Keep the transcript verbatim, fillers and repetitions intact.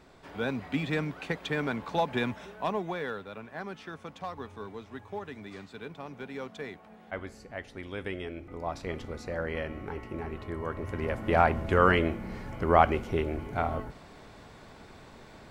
then beat him, kicked him, and clubbed him, unaware that an amateur photographer was recording the incident on videotape. I was actually living in the Los Angeles area in nineteen ninety-two, working for the F B I during the Rodney King uh,